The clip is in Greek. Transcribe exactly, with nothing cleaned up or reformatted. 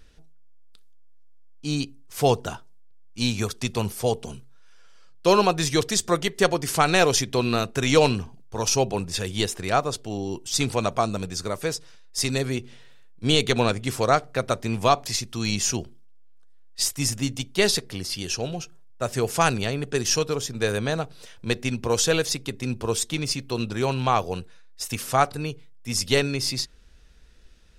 η φώτα, η γιορτή των φώτων. Το όνομα της γιορτής προκύπτει από τη φανέρωση των τριών προσώπων της Αγίας Τριάδας, που σύμφωνα πάντα με τις γραφές συνέβη μία και μοναδική φορά κατά την βάπτιση του Ιησού. Στις δυτικές εκκλησίες όμως τα θεοφάνεια είναι περισσότερο συνδεδεμένα με την προσέλευση και την προσκύνηση των τριών μάγων στη φάτνη της γέννησης